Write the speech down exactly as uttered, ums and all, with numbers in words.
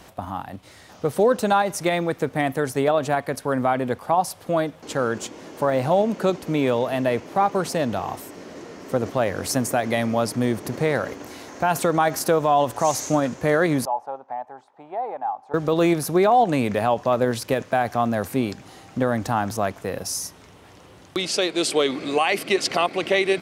behind. Before tonight's game with the Panthers, the Yellow Jackets were invited to Cross Point Church for a home-cooked meal and a proper send-off for the players since that game was moved to Perry. Pastor Mike Stovall of Cross Point Perry, who's also the Panthers P A announcer, believes we all need to help others get back on their feet during times like this. We say it this way, life gets complicated.